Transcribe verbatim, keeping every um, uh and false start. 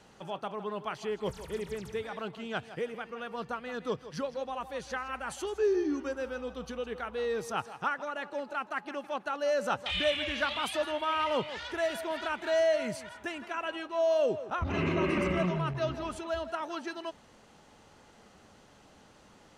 Volta pro Bruno Pacheco, ele penteia a branquinha, ele vai pro levantamento, jogou bola fechada, subiu, o Benevenuto tirou de cabeça, agora é contra-ataque do Fortaleza, David já passou do Marlon, três contra três, tem cara de gol, abrindo do lado esquerdo, o Matheus Justo, o Leão tá rugindo no...